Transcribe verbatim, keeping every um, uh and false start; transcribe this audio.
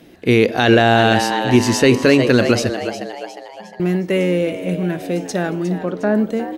eh, a las dieciséis treinta en la Plaza España. Realmente es una fecha muy importante.